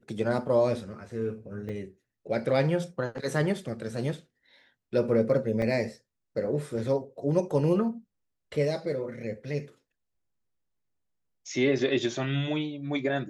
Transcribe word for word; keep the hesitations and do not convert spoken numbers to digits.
que yo no había probado eso, ¿no? Hace, ponle, cuatro años, por tres años, no, tres años, lo probé por primera vez. Pero uff, eso uno con uno queda pero repleto. Sí, es- ellos son muy, muy grandes.